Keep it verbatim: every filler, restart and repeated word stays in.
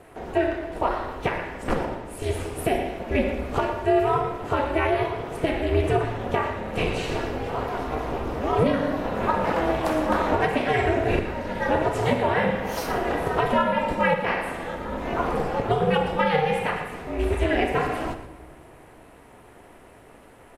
deux, trois, quatre, cinq, six, sept, huit. Rock devant, rock derrière, step demi-tour, quatre, pitch. Bien. On a fait un loop. On va continuer quand même. On va faire numéro trois et quatre. Donc numéro trois, il y a le restart. Je vous dis le restart.